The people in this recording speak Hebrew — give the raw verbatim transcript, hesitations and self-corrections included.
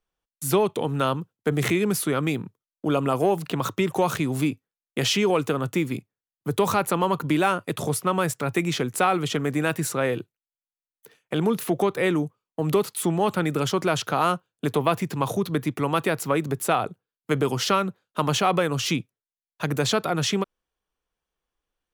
זאת אומנם במחירים מסוימים, אולם לרוב כמכפיל כוח חיובי, ישיר או אלטרנטיבי, ותוך העצמה מקבילה את חוסנם האסטרטגי של צה"ל ושל מדינת ישראל. אל מול תפוקות אלו עומדות תשומות הנדרשות להשקעה לטובת התמחות בדיפלומטיה הצבאית בצה"ל, ובראשן המשאב האנושי, הקדשת אנשים